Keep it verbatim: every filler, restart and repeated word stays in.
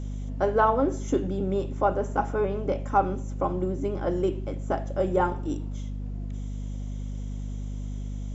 allowance should be made for the suffering that comes from losing a leg at such a young age